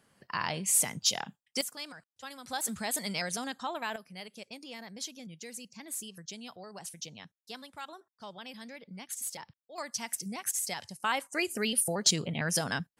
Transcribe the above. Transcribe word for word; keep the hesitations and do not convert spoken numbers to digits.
I sent ya. Disclaimer, twenty-one plus and present in Arizona, Colorado, Connecticut, Indiana, Michigan, New Jersey, Tennessee, Virginia, or West Virginia. Gambling problem? Call one eight hundred next step or text NEXT STEP to five three three four two in Arizona.